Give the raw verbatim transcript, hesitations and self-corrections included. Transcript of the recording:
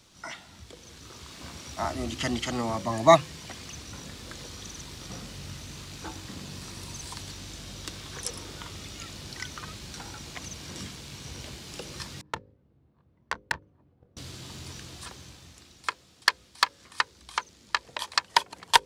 Ah, ini ikan-ikan abang-abang.